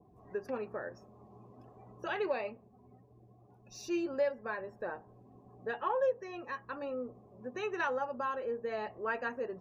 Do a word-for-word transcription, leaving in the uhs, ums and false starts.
the twenty-first. So anyway, she lives by this stuff. The only thing, I, I mean, the thing that I love about it is that, like I said,